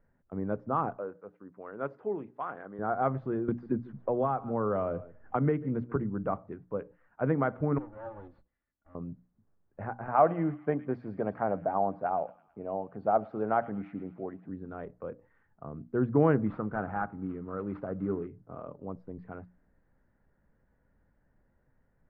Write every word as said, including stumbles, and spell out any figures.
I mean, that's not a, a three-pointer. That's totally fine. I mean, I, obviously, it's, it's a lot more uh, – I'm making this pretty reductive, but I think my point overall is um, h- how do you think this is going to kind of balance out, you know, because obviously they're not going to be shooting forty-threes a night, but um, there's going to be some kind of happy medium, or at least ideally, uh, once things kind of –